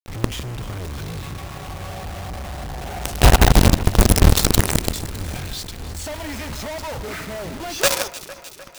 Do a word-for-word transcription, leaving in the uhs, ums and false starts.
Menschen dreimal. Somebody's in trouble! Okay.